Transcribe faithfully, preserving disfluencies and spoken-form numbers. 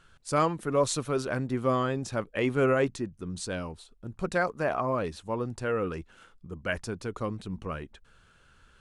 Some philosophers and divines have evirated themselves, and put out their eyes voluntarily, the better to contemplate.